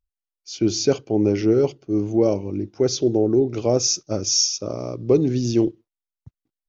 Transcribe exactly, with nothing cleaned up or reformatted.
Ce serpent nageur peut voir les poissons dans l'eau grâce à sa bonne vision.